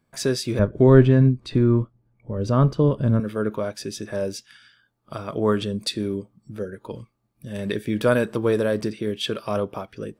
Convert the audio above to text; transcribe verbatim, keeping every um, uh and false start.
axis you have origin to horizontal, and on the vertical axis it has uh, origin to vertical. And if you've done it the way that I did here, it should auto-populate